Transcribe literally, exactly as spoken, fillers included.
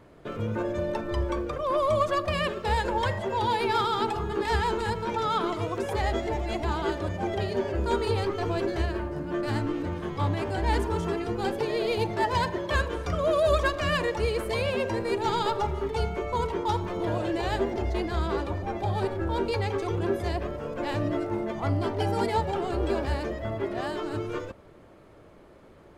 Rózsakemben, hogy hol járok, nem találok szebb virágot, mint amilyen te vagy lelkem, amelyikön mosolyog az ég felettem. Rózsakerti szép virágok, titkot abból nem csinálok, hogy akinek csokron szedtem, annak bizony a bolondja lettem.